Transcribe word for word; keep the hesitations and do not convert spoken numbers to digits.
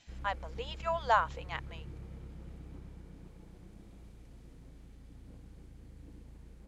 I believe you're laughing at me.